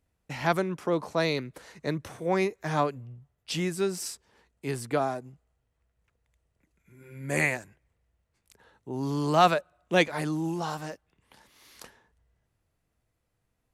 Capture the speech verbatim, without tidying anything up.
heaven proclaim and point out Jesus is God. Man, love it. Like, I love it.